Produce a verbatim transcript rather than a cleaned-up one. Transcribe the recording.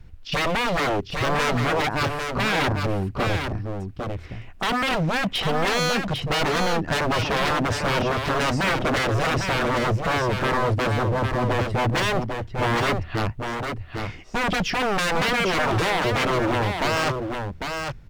جلوی تنوع افکار رو گرفتن. اما یک نقد بر همین اندیشه‌های بسیار متنوع که در زیر سرنوشت‌های دوازدهمین پیدا کردند وارد هست. اینکه چون منبع شهرت در آنها